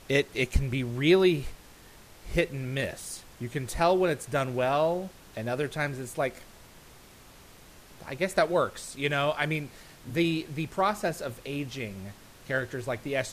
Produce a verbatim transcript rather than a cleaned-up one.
it, it can be really hit and miss. You can tell when it's done well, and other times it's like, I guess that works, you know? I mean, the the process of aging characters like the